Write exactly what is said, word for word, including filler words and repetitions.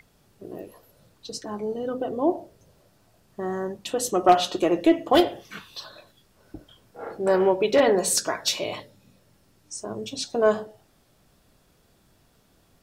No, just add a little bit more and twist my brush to get a good point. And then we'll be doing this scratch here. So I'm just going to